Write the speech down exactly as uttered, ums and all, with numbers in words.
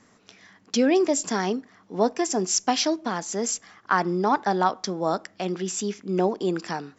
During this time, workers on special passes are not allowed to work and receive no income.